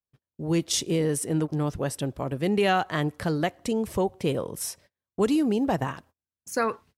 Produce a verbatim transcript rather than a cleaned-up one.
which is in the northwestern part of India, and collecting folk tales. What do you mean by that? So